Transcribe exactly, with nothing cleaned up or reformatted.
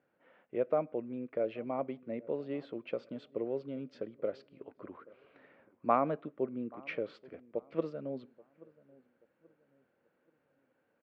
Je tam podmínka, že má být nejpozději současně zprovozněný celý pražský okruh. Máme tu podmínku čerstvě potvrzenou.